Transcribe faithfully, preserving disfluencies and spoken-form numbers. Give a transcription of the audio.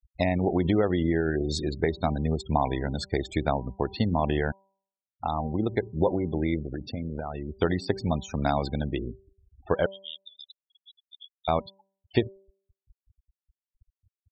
And what we do every year is, is based on the newest model year, in this case two thousand fourteen model year. Um, we look at what we believe the retained value thirty-six months from now is going to be for every, about fifty